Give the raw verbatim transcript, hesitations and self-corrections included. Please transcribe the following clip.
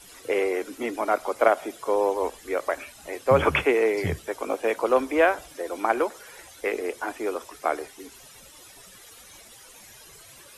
eh, mismo narcotráfico, bueno, eh, todo lo que sí. se conoce de Colombia, de lo malo, eh, han sido los culpables, ¿sí?